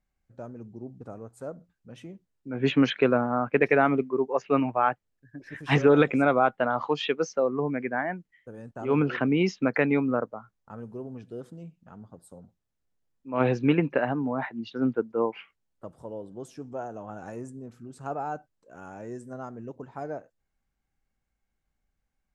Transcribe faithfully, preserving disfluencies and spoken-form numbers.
تعمل الجروب بتاع الواتساب، ماشي. مفيش مشكله، أنا كده كده عامل الجروب اصلا وبعت. وشوف عايز الشباب اقول لك ان انا هتس. بعت، انا هخش بس اقول لهم يا جدعان طب يعني انت عامل يوم جروب، الخميس مكان يوم الاربعاء. عامل جروب ومش ضايفني يا عم، خلصانه. ما هو يا زميلي انت اهم واحد، مش لازم تتضاف. طب خلاص، بص شوف بقى، لو عايزني فلوس هبعت، عايزني انا اعمل لكم الحاجه.